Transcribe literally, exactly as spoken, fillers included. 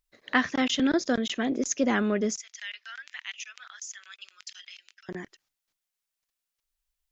اخترشناس دانشمندی است که در مورد ستارگان و اجرام آسمانی مطالعه می‌کند.